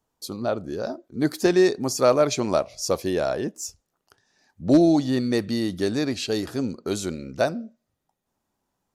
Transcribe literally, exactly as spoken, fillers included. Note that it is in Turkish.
diye. Nükteli mısralar şunlar, Safiye'ye ait. Bu nebi gelir şeyhim özünden,